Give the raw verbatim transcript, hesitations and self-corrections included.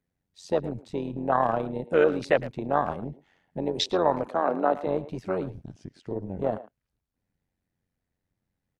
seventy-nine, early seventy-nine, and it was still on the car in nineteen eighty-three. That's extraordinary. Yeah.